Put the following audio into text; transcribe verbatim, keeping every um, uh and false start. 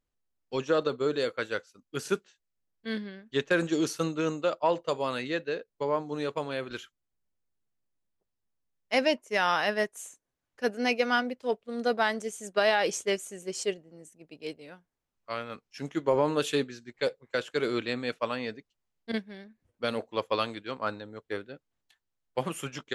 Ocağı da böyle yakacaksın. Isıt. Hı hı. Yeterince ısındığında al tabağına ye de babam bunu yapamayabilir. Evet ya, evet. Kadın egemen bir toplumda bence siz bayağı işlevsizleşirdiniz gibi geliyor. Aynen. Çünkü babamla şey biz birka- birkaç kere öğle yemeği falan yedik. Hı hı. Ben okula falan gidiyorum. Annem yok evde. Babam sucuk